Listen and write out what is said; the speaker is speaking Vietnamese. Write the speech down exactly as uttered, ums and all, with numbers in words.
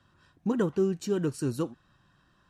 Mức đầu tư chưa được sử dụng